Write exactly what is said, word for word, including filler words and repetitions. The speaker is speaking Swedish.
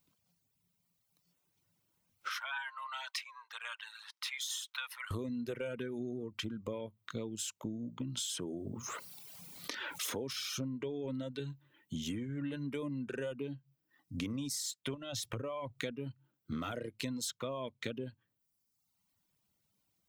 Stjärnorna tindrade tysta för hundrade år tillbaka och skogen sov. Forsen dånade, hjulen dundrade, gnistorna sprakade, marken skakade.